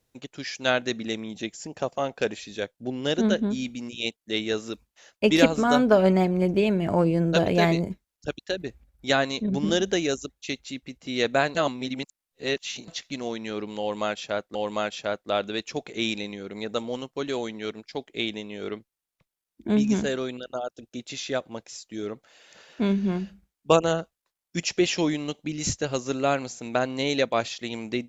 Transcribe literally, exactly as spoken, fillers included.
hangi tuş nerede bilemeyeceksin, kafan karışacak. Bunları Hı da hı. iyi bir niyetle yazıp biraz da Ekipman da önemli değil mi oyunda? tabii tabii Yani tabii tabii yani Hı hı. bunları da yazıp ChatGPT'ye ben milimin Çin oynuyorum normal şart normal şartlarda ve çok eğleniyorum ya da Monopoly oynuyorum çok eğleniyorum. Hı hı. Bilgisayar oyunlarına artık geçiş yapmak istiyorum. Hı hı. Bana üç beş oyunluk bir liste hazırlar mısın? Ben neyle başlayayım